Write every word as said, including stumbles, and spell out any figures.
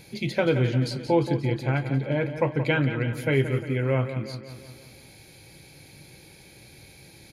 Kuwaiti television supported the attack and aired propaganda in favor of the Iraqis.